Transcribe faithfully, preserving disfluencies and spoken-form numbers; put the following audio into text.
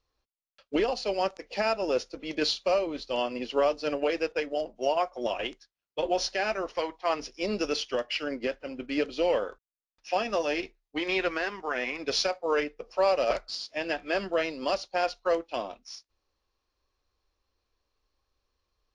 We also want the catalyst to be disposed on these rods in a way that they won't block light, but will scatter photons into the structure and get them to be absorbed. Finally, we need a membrane to separate the products, and that membrane must pass protons.